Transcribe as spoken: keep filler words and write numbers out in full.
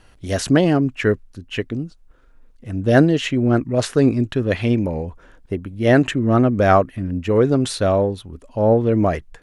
"Yes, ma'am," chirped the chickens. And then as she went rustling into the haymow, they began to run about and enjoy themselves with all their might.